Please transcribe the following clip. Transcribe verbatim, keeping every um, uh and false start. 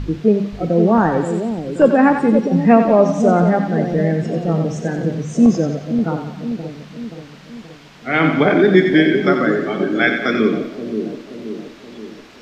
We think otherwise. So perhaps you can help us uh, help Nigerians better understand the season of Kamu. Um, well, let me start by on the lighter note.